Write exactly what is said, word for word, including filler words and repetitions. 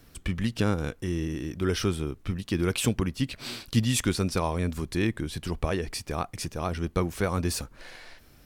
public hein, et de la chose publique et de l'action politique qui disent que ça ne sert à rien de voter, que c'est toujours pareil, et cetera, et cetera. Je ne vais pas vous faire un dessin.